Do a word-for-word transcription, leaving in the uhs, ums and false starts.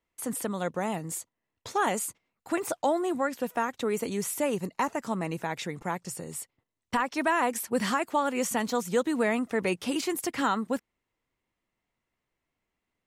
and similar brands. Plus, Quince only works with factories that use safe and ethical manufacturing practices. Pack your bags with high-quality essentials you'll be wearing for vacations to come with